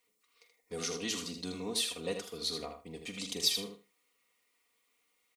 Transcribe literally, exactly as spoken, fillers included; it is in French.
Mais aujourd'hui, je vous dis deux mots sur Lettres Zola, une publication